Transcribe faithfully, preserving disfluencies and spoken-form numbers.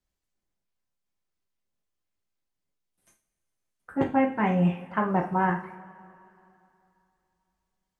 ค่อยๆไปไงทำแบบว่า